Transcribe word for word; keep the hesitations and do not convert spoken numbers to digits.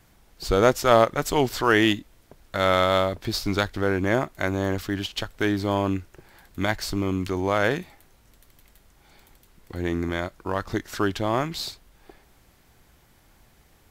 So that's uh, that's all three uh, pistons activated now, and then if we just chuck these on maximum delay, waiting them out, right click three times,